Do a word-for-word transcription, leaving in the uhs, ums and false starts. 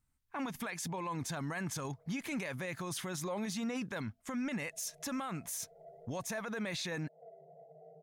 And with flexible long-term rental, you can get vehicles for as long as you need them, from minutes to months. Whatever the mission,